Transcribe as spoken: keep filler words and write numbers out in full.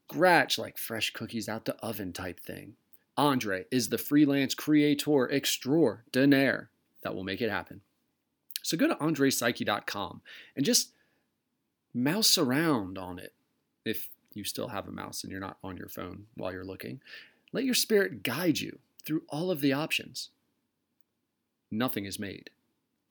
Scratch, like fresh cookies out the oven type thing. Andre is the freelance creator extraordinaire that will make it happen. So go to andre psyche dot com and just mouse around on it. If you still have a mouse and you're not on your phone while you're looking, let your spirit guide you through all of the options. Nothing is made